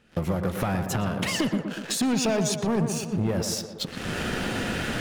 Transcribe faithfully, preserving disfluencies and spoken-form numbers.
Like five times. Suicide sprints. Yes.